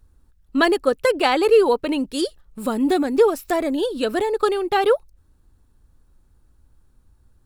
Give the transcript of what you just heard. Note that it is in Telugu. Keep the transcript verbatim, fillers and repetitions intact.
మన కొత్త గ్యాలరీ ఓపెనింగ్కి వంద మంది వస్తారని ఎవరు అనుకొని ఉంటారు?